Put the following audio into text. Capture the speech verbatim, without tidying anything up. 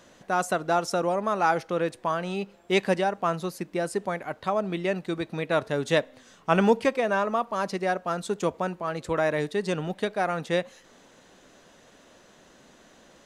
सरदार सरोवर में live storage पानी एक हज़ार पांच सौ सित्यासी पॉइंट अठावन मिलियन क्यूबिक मीटर थयुं छे अने मुख्य केनाल में पांच हज़ार पांच सौ चौपन पानी छोड़ाई रह्युं छे, जेनुं मुख्य कारण छे